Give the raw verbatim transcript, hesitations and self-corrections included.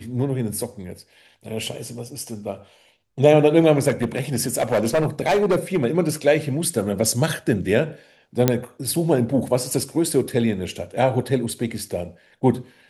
nur noch in den Socken jetzt. Naja, scheiße, was ist denn da? Naja, und dann irgendwann haben wir gesagt, wir brechen das jetzt ab. Das war noch drei oder viermal, immer das gleiche Muster. Was macht denn der? Dann such mal ein Buch. Was ist das größte Hotel hier in der Stadt? Ja, Hotel Usbekistan. Gut,